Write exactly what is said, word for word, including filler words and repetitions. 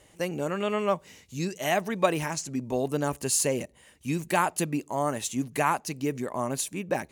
thing. No, no, no, no, no. You, everybody has to be bold enough to say it. You've got to be honest. You've got to give your honest feedback.